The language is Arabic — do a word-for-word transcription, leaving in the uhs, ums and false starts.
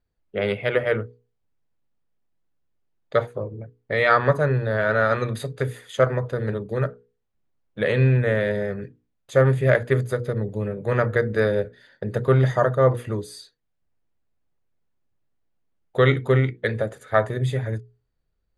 يعني حلو حلو. تحفة والله. هي عامة أنا أنا اتبسطت في شرم أكتر من الجونة، لأن آه، شرم فيها أكتيفيتيز أكتر من الجونة. الجونة بجد آه، أنت كل حركة بفلوس. كل كل أنت هتت- هتمشي